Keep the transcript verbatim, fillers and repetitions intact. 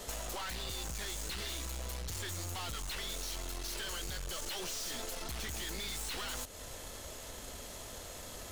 Why he ain't take me? Sitting by the beach, staring at the ocean, kicking these raps.